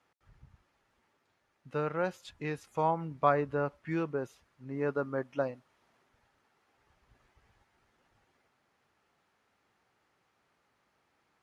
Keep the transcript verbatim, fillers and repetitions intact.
The rest is formed by the pubis near the midline.